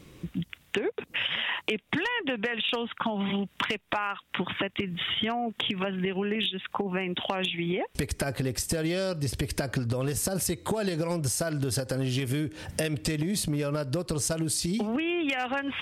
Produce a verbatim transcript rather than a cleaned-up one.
deux. Et plein de belles choses qu'on vous prépare pour cette édition qui va se dérouler jusqu'au vingt-trois juillet. Spectacles extérieurs, des spectacles dans les salles. C'est quoi les grandes salles de cette année? J'ai vu M. TELUS, mais il y en a d'autres salles aussi? Oui, il y aura une